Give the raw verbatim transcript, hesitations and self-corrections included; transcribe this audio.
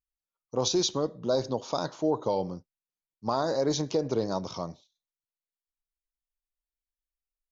Racisme blijft nog vaak voorkomen, maar er is een kentering aan de gang.